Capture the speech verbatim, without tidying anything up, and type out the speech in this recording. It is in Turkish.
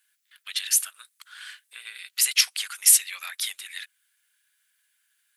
Macaristan'ın. Eee, bize çok yakın hissediyorlar kendilerini.